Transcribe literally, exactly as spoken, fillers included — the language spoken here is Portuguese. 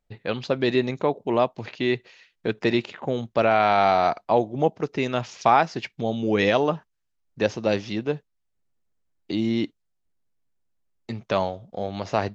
Eu não saberia nem calcular porque eu teria que comprar alguma proteína fácil, tipo uma moela dessa da vida. E então, uma sardinha.